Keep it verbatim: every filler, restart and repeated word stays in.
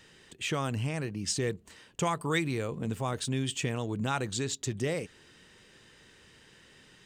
Sean Hannity said talk radio and the Fox News Channel would not exist today